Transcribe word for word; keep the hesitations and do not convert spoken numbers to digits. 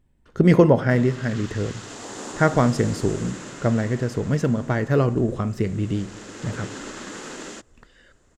คือมีคนบอก high risk high return ถ้าความเสี่ยงสูงกำไรก็จะสูงไม่เสมอไปถ้าเราดูความเสี่ยงดีๆนะครับ